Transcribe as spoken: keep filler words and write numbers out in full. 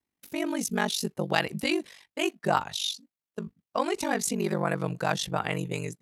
families meshed at the wedding. They they gush. The only time I've seen either one of them gush about anything is